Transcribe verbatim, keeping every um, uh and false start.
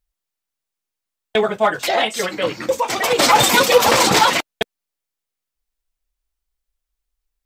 I work with partners. Lance here with Billy.